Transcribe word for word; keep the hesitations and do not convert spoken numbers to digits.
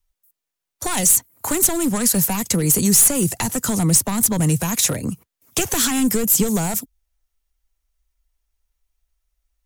Plus, Quince only works with factories that use safe, ethical, and responsible manufacturing. Get the high-end goods you'll love